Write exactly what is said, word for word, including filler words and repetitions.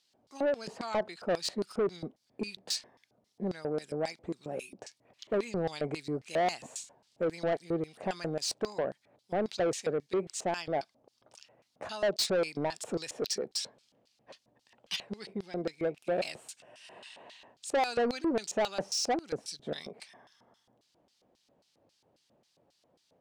go with her because she couldn't eat, you know, where the white people eat. They didn't want to give you gas. They didn't want you to come in the store. One place had a big sign up, color trade not solicited. We wanted to get gas. So they wouldn't even sell us sodas to drink.